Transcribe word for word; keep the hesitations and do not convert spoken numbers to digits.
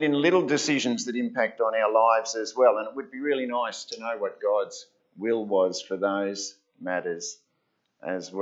in little decisions that impact on our lives as well. And it would be really nice to know what God's will was for those matters as well.